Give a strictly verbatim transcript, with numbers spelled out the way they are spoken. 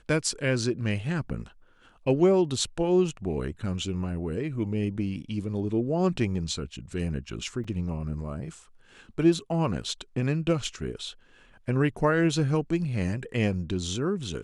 That's as it may happen. A well-disposed boy comes in my way who may be even a little wanting in such advantages for getting on in life, but is honest and industrious, and requires a helping hand and deserves it.